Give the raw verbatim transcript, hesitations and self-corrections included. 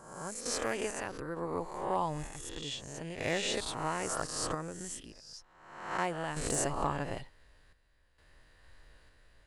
Once the story gets out, the river will crawl with expeditions, and the airships rise like a swarm of mosquitoes. I laughed as I thought of it.